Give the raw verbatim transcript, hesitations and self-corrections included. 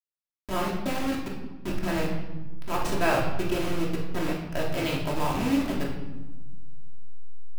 concept, he kind of talks about beginning with the premise of innate belonging and the